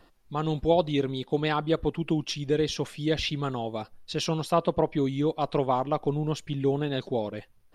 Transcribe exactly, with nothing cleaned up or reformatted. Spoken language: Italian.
Ma non può dirmi come abbia potuto uccidere Sofia Scimanova, se sono stato proprio io a trovarla con uno spillone nel cuore.